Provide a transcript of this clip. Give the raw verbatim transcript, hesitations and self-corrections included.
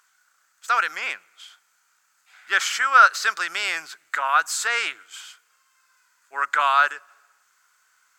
That's not what it means. Yeshua simply means God saves, or God